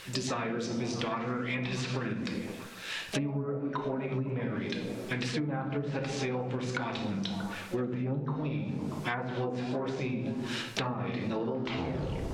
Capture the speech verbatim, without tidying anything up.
desires of his daughter and his friend. They were accordingly married, and soon after set sail for Scotland, where the young queen, as was foreseen, died in a little town.